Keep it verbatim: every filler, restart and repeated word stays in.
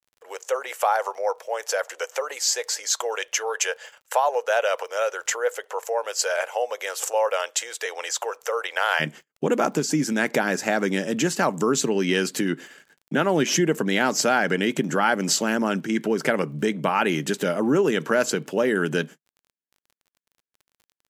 with thirty-five or more points after the thirty-six he scored at Georgia. Followed that up with another terrific performance at home against Florida on Tuesday when he scored thirty-nine. What about the season that guy is having and just how versatile he is to not only shoot it from the outside, but he can drive and slam on people. He's kind of a big body, just a, a really impressive player that